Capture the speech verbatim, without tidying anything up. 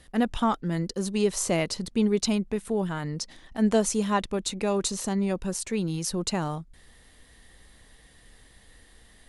An apartment, as we have said, had been retained beforehand, and thus he had but to go to Signor Pastrini's hotel.